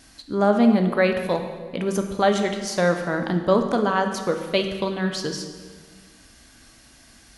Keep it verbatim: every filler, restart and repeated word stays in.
Loving and grateful, it was a pleasure to serve her, and both the lads were faithful nurses.